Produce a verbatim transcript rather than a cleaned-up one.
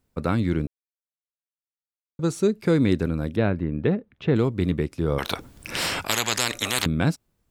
yüründü. Arabası köy meydanına geldiğinde Çelo beni bekliyordu. Arabadan iner inmez